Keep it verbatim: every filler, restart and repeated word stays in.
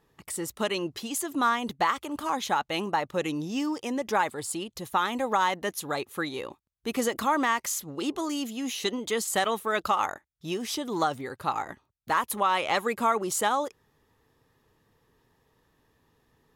X is putting peace of mind back in car shopping by putting you in the driver's seat to find a ride that's right for you. Because at CarMax, we believe you shouldn't just settle for a car. You should love your car. That's why every car we sell